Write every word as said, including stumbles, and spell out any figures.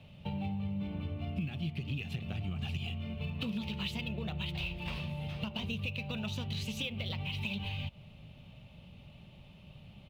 Nadie quería hacer daño a nadie. Tú no te vas a ninguna parte. Papá dice que con nosotros se siente en la cárcel.